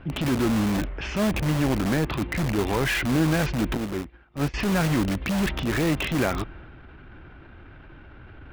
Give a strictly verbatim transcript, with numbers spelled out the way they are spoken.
qui le domine. cinq millions de mètres cubes de roches menacent de tomber. Un scénario du pire qui réécrit la